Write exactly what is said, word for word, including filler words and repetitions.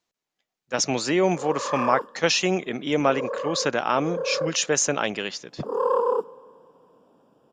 Das Museum wurde von Markt Kösching im ehemaligen Kloster der Armen Schulschwestern eingerichtet.